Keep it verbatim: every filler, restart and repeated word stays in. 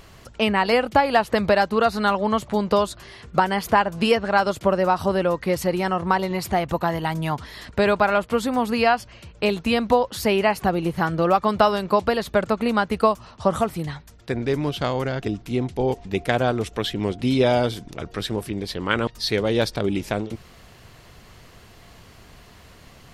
en alerta y las temperaturas en algunos puntos van a estar diez grados por debajo de lo que sería normal en esta época del año. Pero para los próximos días el tiempo se irá estabilizando. Lo ha contado en COPE el experto climático Jorge Olcina. Tendemos ahora que el tiempo de cara a los próximos días, al próximo fin de semana, se vaya estabilizando.